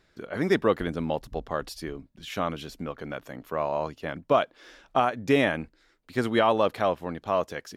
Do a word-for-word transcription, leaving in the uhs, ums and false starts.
I think they broke it into multiple parts, too. Sean is just milking that thing for all, all he can. But, uh, Dan, because we all love California politics,